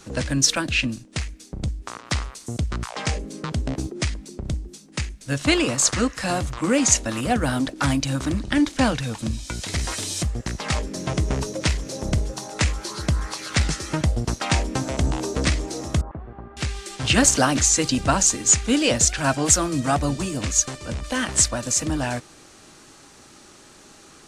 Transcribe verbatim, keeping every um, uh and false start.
The construction. The Phileas will curve gracefully around Eindhoven and Veldhoven. Just like city buses, Phileas travels on rubber wheels, but that's where the similarity